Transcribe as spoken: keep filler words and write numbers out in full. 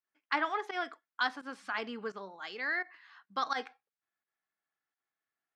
I don't want to say like us as a society was lighter, but like